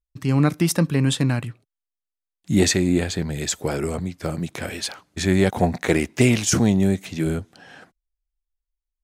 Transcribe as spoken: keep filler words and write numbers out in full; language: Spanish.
Sentía un artista en pleno escenario. Y ese día se me descuadró a mí toda mi cabeza. Ese día concreté el sueño de que yo